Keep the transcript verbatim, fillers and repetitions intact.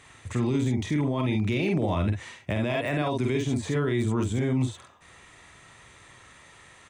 after losing two to one in Game one, and that N L Division Series resumes